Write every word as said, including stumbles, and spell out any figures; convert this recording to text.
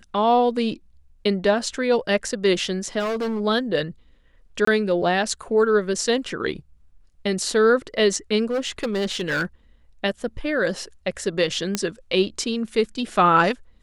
all the industrial exhibitions held in London during the last quarter of a century, and served as English commissioner at the Paris exhibitions of eighteen fifty-five